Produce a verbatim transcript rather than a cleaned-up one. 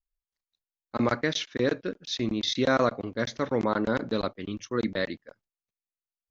Amb aquest fet s'inicià la conquesta romana de la península Ibèrica.